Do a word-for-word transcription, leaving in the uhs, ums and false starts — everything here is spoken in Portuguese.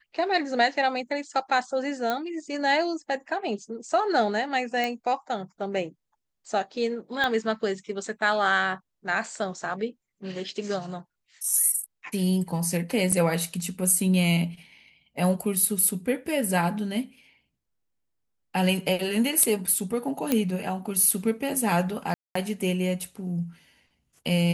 Porque a maioria dos médicos, geralmente, eles só passam os exames e, né, os medicamentos. Só não, né? Mas é importante também. Só que não é a mesma coisa que você tá lá na ação, sabe? Investigando. Sim, com certeza. Eu acho que, tipo assim, é, é um curso super pesado, né? Além, além dele ser super concorrido, é um curso super pesado. A grade dele é, tipo,